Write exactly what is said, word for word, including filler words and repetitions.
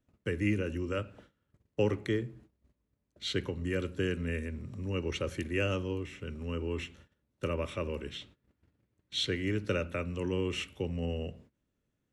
pedir ayuda porque se convierten en nuevos afiliados, en nuevos trabajadores. Seguir tratándolos como